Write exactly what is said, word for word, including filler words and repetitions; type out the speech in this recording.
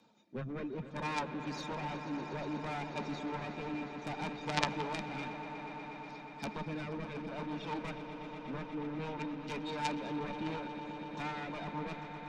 وهو الإفراط في السرعة وإباحة سورتين فأكثر في الركعة. حدثنا أبو بكر بن أبي شيبة وابن النور جميعا عن وكيع قال أبو بكر